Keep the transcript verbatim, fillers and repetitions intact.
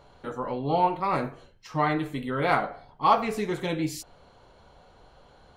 for a long time trying to figure it out. Obviously, there's going to be